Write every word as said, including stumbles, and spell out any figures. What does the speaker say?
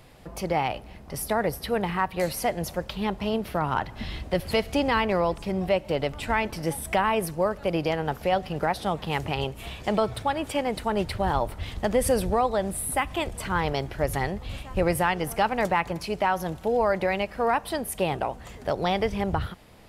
today to start his two and a half year sentence for campaign fraud. The fifty-nine-year-old convicted of trying to disguise work that he did on a failed congressional campaign in both twenty ten and twenty twelve. Now, this is Rowland's second time in prison. He resigned as governor back in two thousand four during a corruption scandal that landed him behind.